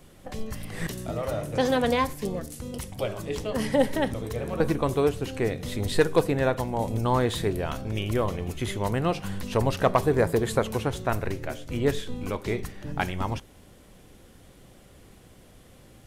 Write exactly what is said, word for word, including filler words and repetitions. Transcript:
A la hora de hacer. Esto es una manera fina. Bueno, esto, lo que queremos decir con todo esto es que, sin ser cocinera como no es ella, ni yo, ni muchísimo menos, somos capaces de hacer estas cosas tan ricas. Y es lo que animamos.